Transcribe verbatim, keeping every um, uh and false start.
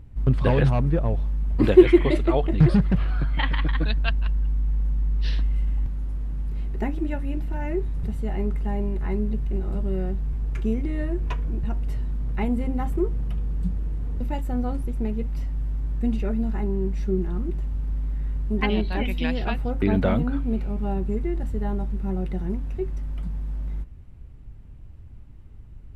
Und Frauen Rest, haben wir auch. Und der Rest kostet auch nichts. Bedanke ich mich auf jeden Fall, dass ihr einen kleinen Einblick in eure Gilde habt einsehen lassen. Falls es dann sonst nichts mehr gibt, wünsche ich euch noch einen schönen Abend. Und dann ja, ganz viel Erfolg Vielen weiterhin Dank. mit eurer Gilde, dass ihr da noch ein paar Leute rankriegt.